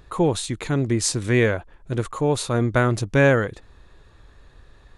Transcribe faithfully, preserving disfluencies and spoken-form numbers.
Of course you can be severe, and of course I am bound to bear it.